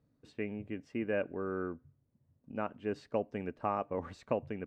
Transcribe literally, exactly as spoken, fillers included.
You can see that we're not just sculpting the top, but we're sculpting the